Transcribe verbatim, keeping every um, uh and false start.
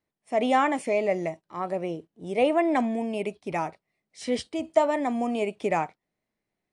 சரியான செயல் அல்ல. ஆகவே இறைவன் நம்முன் இருக்கிறார், சிருஷ்டித்தவர் நம்முன் இருக்கிறார்.